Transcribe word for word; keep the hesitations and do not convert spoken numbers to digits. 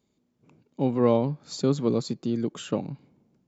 overall sales velocity looks strong